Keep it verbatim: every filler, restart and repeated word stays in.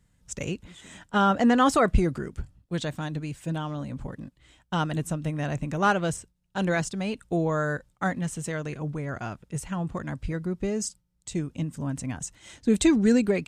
state. Um, and then also our peer group, which I find to be phenomenally important. Um, and it's something that I think a lot of us underestimate or aren't necessarily aware of, is how important our peer group is to influencing us. So we have two really great